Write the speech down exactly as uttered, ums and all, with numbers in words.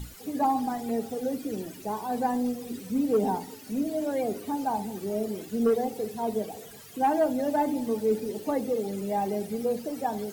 စီကောင်းမှန်တယ်ဆိုလို့ရှိရင်ဒါအာဇာနည်ကြီးတွေဟာမိမိတို့ရဲ့ချမ်းသာမှုတွေနဲ့ဒီလိုပဲသိထားကြတာ။ဒါတော့မျိုးသားဒီမိုကရေစီအဖွဲ့ချုပ်ဝင်တွေကလည်းဒီလိုစိတ်ဓာတ်မျိုး